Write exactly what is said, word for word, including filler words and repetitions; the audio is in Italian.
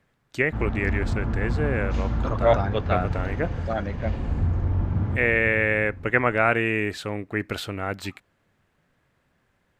Chi è quello di Rio Estretese? Rocca Botanica. Botanica. E perché magari sono quei personaggi